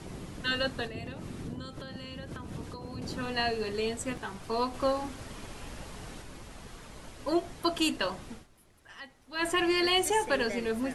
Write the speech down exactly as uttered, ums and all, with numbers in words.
No lo tolero. No tolero tampoco mucho la violencia, tampoco. Un poquito. Puede ser violencia, pero si no es muy